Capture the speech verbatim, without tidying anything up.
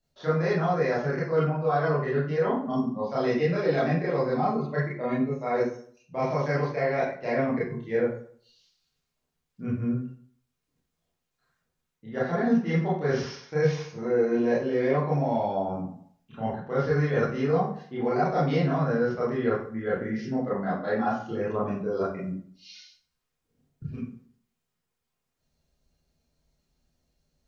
De, ¿no? De hacer que todo el mundo haga lo que yo quiero, ¿no? O sea, leyéndole la mente a los demás, pues prácticamente, ¿sabes? Vas a hacerlos que, haga, que hagan lo que tú quieras. Ujú. Y viajar en el tiempo, pues, es, eh, le, le veo como, como que puede ser divertido. Y volar también, ¿no? Debe estar diver- divertidísimo, pero me atrae más leer la mente de la gente.